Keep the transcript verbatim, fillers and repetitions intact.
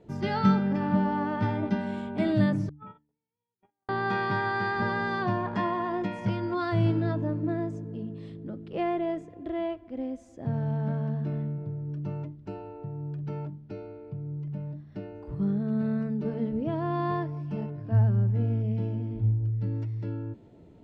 en la soledad, si no hay nada más y no quieres regresar. Cuando el viaje